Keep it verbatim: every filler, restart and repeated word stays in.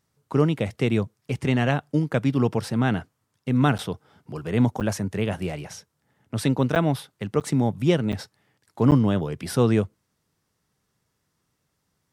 Crónica Estéreo estrenará un capítulo por semana. En marzo volveremos con las entregas diarias. Nos encontramos el próximo viernes con un nuevo episodio.